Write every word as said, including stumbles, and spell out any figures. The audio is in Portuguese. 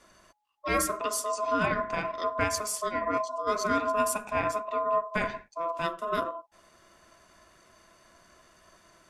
Esse preciso raio, tá? Eu passo assim, umas duas horas nessa casa pra me limpar. Tu não tá entendendo?